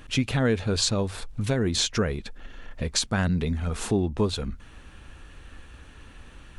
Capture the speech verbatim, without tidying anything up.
She carried herself very straight, expanding her full bosom.